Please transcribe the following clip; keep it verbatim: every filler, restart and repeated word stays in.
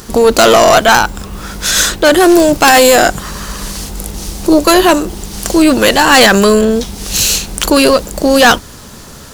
กูตลอดอะแล้วถ้ามึงไปอะกูก็ทำกูอยู่ไม่ได้อะมึงกูกูอยาก